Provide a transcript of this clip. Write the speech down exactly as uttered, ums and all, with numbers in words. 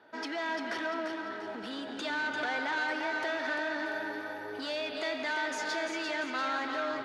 भीत्या पलायतः ये तदाश्चर्यमालो